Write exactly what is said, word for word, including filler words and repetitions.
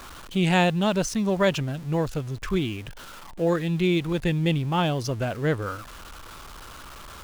He had not a single regiment north of the Tweed, or indeed within many miles of that river.